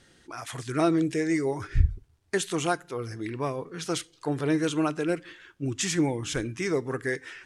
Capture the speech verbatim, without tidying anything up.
afortunadamente digo, estos actos de Bilbao, estas conferencias van a tener muchísimo sentido, porque